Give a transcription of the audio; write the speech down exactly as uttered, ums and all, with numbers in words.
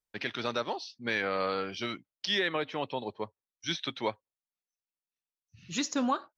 quelques-uns d'avance, mais euh, je, qui aimerais-tu entendre, toi? Juste toi. Juste moi?